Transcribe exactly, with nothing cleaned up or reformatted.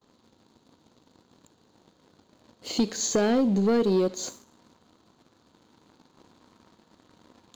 фиксай дворец